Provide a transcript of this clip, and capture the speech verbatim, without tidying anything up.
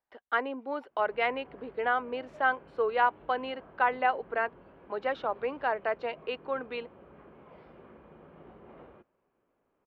आनी Mooz organic भिकणा मिरसांग soya paneer काडल्या उपरांत म्हज्या शॉपिंग कार्टाचें एकूण बिल